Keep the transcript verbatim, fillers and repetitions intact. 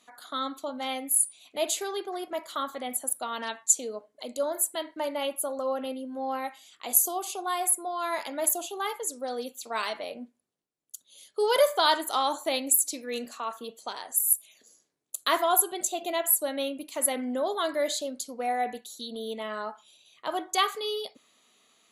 compliments, and I truly believe my confidence has gone up too. I don't spend my nights alone anymore. I socialize more, and my social life is really thriving. Who would have thought it's all thanks to Green Coffee Plus? I've also been taking up swimming because I'm no longer ashamed to wear a bikini now. I would definitely